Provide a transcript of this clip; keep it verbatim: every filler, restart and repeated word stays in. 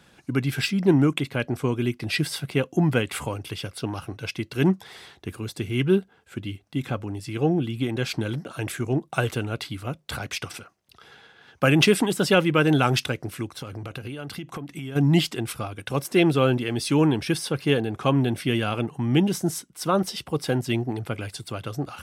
über die verschiedenen Möglichkeiten vorgelegt, den Schiffsverkehr umweltfreundlicher zu machen. Da steht drin, der größte Hebel für die Dekarbonisierung liege in der schnellen Einführung alternativer Treibstoffe. Bei den Schiffen ist das ja wie bei den Langstreckenflugzeugen. Batterieantrieb kommt eher nicht in Frage. Trotzdem sollen die Emissionen im Schiffsverkehr in den kommenden vier Jahren um mindestens zwanzig Prozent sinken im Vergleich zu zweitausendacht.